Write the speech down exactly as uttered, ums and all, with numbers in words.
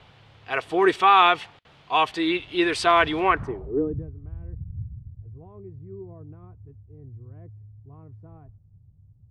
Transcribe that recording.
at a forty-five off to e either side you want to. It really doesn't matter. As long as you are not in direct line of sight